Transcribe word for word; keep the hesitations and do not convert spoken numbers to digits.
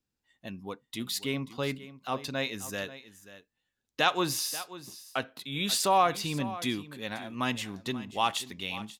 And what Duke's what game Duke's played game out tonight is, out that, tonight is that that was that was a, you a, saw a team in Duke, team in and Duke, mind you, didn't watch the game, watch